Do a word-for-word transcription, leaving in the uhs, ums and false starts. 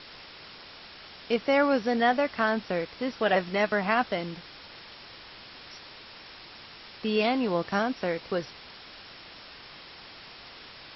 If there was another concert, this would have never happened. The annual concert was